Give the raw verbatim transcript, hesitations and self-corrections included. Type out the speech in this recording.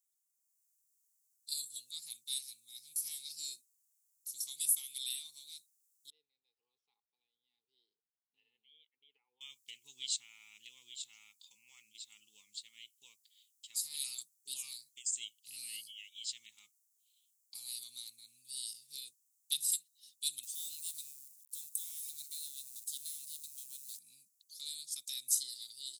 เออผมก็หันไปหันมาข้างๆก็คือคือเขาไม่ฟังกันแล้วเขาก็เล่นกันแต่โทรศัพท์อะไรเงี้ยพี่เอออันนี้อันนี้เดาว่าเป็นพวกวิชาเรียกว่าวิชาคอมมอนวิชารวมใช่ไหมพวกแคลคูลัสพวกฟิสิกส์อะไรอย่างนี้ใช่ไหมครับอะไรประมาณนั้นพี่คือเป็นเป็นเหมือนห้องที่มันกว้างๆแล้วมันก็จะเป็นเหมือนที่นั่งที่มันเป็นเหมือนเขาเรียกสแตนเชียร์พี่